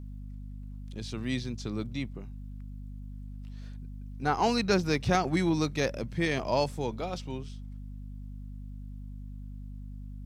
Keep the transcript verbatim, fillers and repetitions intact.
It's a reason to look deeper. Not only does the account we will look at appear in all four Gospels,